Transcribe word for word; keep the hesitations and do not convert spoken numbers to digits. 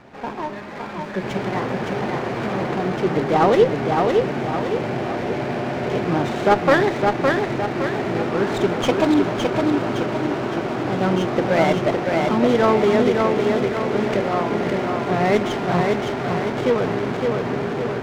Go check it out, go check it out. Welcome to the deli, the deli, deli. Getting my supper, supper, supper. Roasted chicken, chicken, chicken. I don't eat the bread, but the bread. I'll eat all the other, all the other. Look at all, look at all. Fudge, fudge, fudge. Kill it, kill it.